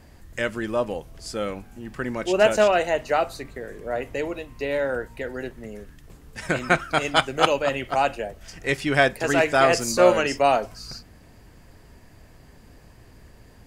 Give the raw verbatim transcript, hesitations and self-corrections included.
every level. So you pretty much. Well, that's touched... how I had job security, right? They wouldn't dare get rid of me in, in the middle of any project if you had three thousand bugs. So many bugs.